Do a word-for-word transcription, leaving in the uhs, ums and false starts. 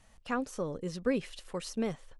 Counsel is briefed for Smith.